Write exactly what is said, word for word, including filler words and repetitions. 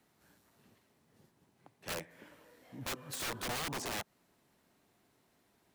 Okay? But so God was